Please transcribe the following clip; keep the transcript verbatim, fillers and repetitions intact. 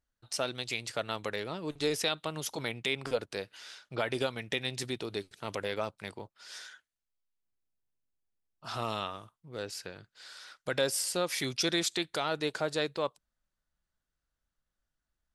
साल में चेंज करना पड़ेगा। वो जैसे अपन उसको मेंटेन करते हैं, गाड़ी का मेंटेनेंस भी तो देखना पड़ेगा अपने को। हाँ वैसे। बट ऐसा फ्यूचरिस्टिक कार देखा जाए तो